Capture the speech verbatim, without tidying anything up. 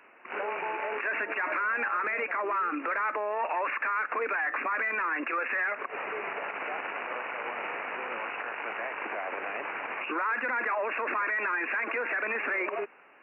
This is Japan, America one, Bravo, Oscar, Quebec, five and nine, Q S L. Roger, Roger, also five and nine, thank you, seventy-three.